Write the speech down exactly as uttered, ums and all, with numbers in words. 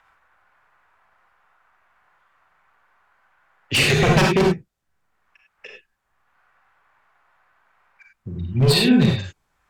にじゅうねん。